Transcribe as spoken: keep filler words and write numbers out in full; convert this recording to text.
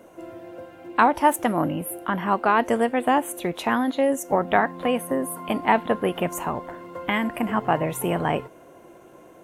Our testimonies on how God delivers us through challenges or dark places inevitably gives hope and can help others see a light.